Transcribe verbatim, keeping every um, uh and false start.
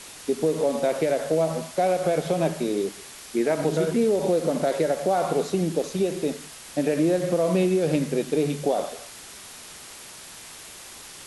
que puede contagiar a cuatro, cada persona que, que da positivo puede contagiar a cuatro, cinco, siete, en realidad el promedio es entre tres y cuatro.